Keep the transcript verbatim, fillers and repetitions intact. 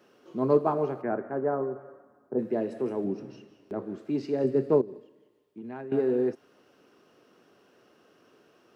No nos vamos a quedar callados frente a estos abusos. La justicia es de todos y nadie debe